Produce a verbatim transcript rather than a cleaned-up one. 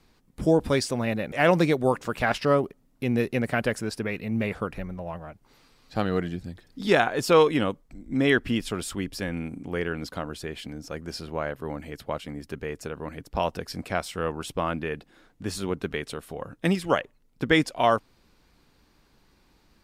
poor place to land in. I don't think it worked for Castro in the in the context of this debate and may hurt him in the long run. Tommy, what did you think? Yeah, so, you know, Mayor Pete sort of sweeps in later in this conversation. It's like, this is why everyone hates watching these debates, that everyone hates politics. And Castro responded, this is what debates are for. And he's right. Debates are